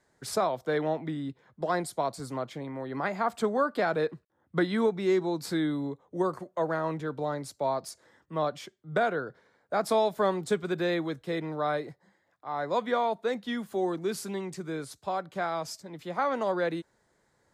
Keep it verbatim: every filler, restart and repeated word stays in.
yourself. They won't be blind spots as much anymore. You might have to work at it, but you will be able to work around your blind spots much better. That's all from Tip of the Day with Caden Wright. I love y'all. Thank you for listening to this podcast. And if you haven't already,